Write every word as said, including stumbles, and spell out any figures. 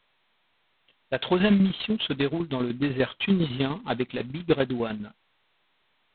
La troisième mission se déroule dans le désert tunisien avec la Big Red One.